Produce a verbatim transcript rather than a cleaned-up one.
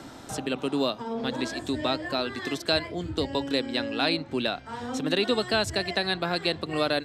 sembilan puluh dua. Majlis itu bakal diteruskan untuk program yang lain pula. Sementara itu, bekas kaki tangan bahagian pengeluaran